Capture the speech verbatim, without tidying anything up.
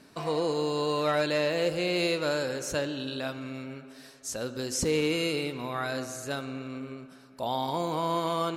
अलैहि वसल्लम सबसे मुअज़्ज़म कौन